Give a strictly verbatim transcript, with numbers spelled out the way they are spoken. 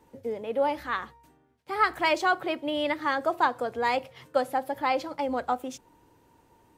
อื่นๆได้ด้วยค่ะถ้าหากใครชอบคลิปนี้นะคะก็ฝากกดไลค์กด ซับสไครบ์ ช่อง ไอ โหมด ออฟฟิเชียล